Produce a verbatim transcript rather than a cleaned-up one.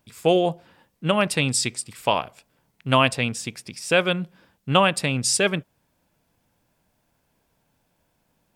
sixty-four, nineteen sixty-five, nineteen sixty-seven, nineteen seventy,